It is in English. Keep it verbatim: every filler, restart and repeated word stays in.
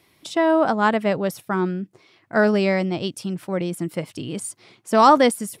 show. A lot of it was from earlier in the eighteen forties and fifties. So all this is